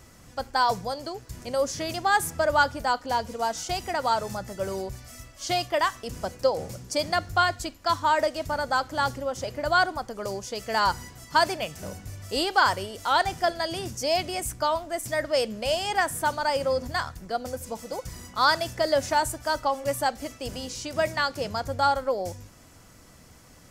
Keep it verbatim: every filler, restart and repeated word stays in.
ಇಪ್ಪತ್ತ ಒಂದು. ಇನ್ನು ಶ್ರೀನಿವಾಸ್ ಪರವಾಗಿ ದಾಖಲಾಗಿರುವ ಶೇಕಡವಾರು ಮತಗಳು ಶೇಕಡ ಇಪ್ಪತ್ತು. ಚಿನ್ನಪ್ಪ ಚಿಕ್ಕಹಾಡಗೆ ಪರ ದಾಖಲಾಗಿರುವ ಶೇಕಡವಾರು ಮತಗಳು ಶೇಕಡ ಹದಿನೆಂಟು. ಈ ಬಾರಿ ಆನೇಕಲ್ನಲ್ಲಿ ಜೆಡಿಎಸ್ ಕಾಂಗ್ರೆಸ್ ನಡುವೆ ನೇರ ಸಮರ ಇರೋದನ್ನ ಗಮನಿಸಬಹುದು. ಆನೇಕಲ್ ಶಾಸಕ ಕಾಂಗ್ರೆಸ್ ಅಭ್ಯರ್ಥಿ ಬಿ ಶಿವಣ್ಣಗೆ ಮತದಾರರು